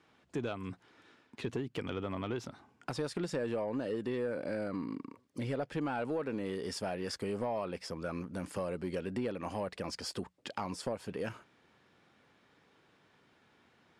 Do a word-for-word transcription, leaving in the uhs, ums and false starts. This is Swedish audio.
till den kritiken eller den analysen? Alltså jag skulle säga ja och nej. Det är, um, hela primärvården i, i Sverige ska ju vara liksom den, den förebyggande delen och ha ett ganska stort ansvar för det.